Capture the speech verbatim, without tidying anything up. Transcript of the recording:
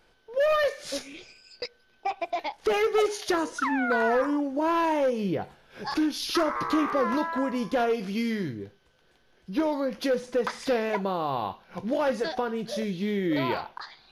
What? There is just no way! The shopkeeper, look what he gave you! You're just a scammer! Why is it funny to you?